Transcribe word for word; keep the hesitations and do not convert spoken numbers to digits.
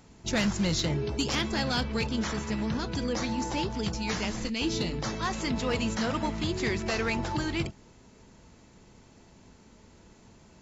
Transmission. The anti-lock braking system will help deliver you safely to your destination. Plus, enjoy these notable features that are included